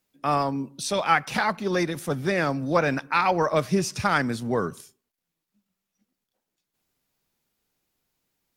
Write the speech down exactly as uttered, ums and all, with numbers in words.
Um, so I calculated for them what an hour of his time is worth.